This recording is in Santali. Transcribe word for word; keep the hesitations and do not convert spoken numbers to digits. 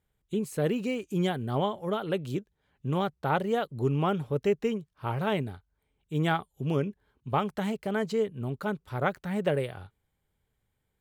ᱤᱧ ᱥᱟᱹᱨᱤᱜᱮ ᱤᱧᱟᱹᱜ ᱱᱟᱶᱟ ᱚᱲᱟᱜ ᱞᱟᱹᱜᱤᱫ ᱱᱚᱶᱟ ᱛᱟᱨ ᱨᱮᱭᱟᱜ ᱜᱩᱱᱢᱟᱱ ᱦᱚᱛᱮᱛᱮᱧ ᱦᱟᱦᱟᱲᱟ ᱮᱱᱟ ᱾ ᱤᱧᱟᱹᱜ ᱩᱢᱟᱹᱱ ᱵᱟᱝ ᱛᱟᱦᱮᱸ ᱠᱟᱱᱟ ᱡᱮ ᱱᱚᱝᱠᱟᱱ ᱯᱷᱟᱨᱟᱠ ᱛᱟᱦᱮᱸ ᱫᱟᱲᱮᱭᱟᱜᱼᱟ ᱾